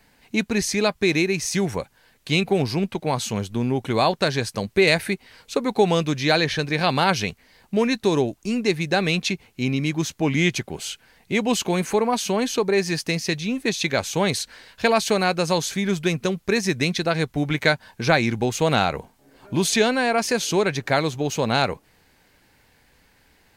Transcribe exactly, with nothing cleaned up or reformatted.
e Priscila Pereira e Silva, que, em conjunto com ações do Núcleo Alta Gestão P F, sob o comando de Alexandre Ramagem, monitorou indevidamente inimigos políticos e buscou informações sobre a existência de investigações relacionadas aos filhos do então presidente da República, Jair Bolsonaro. Luciana era assessora de Carlos Bolsonaro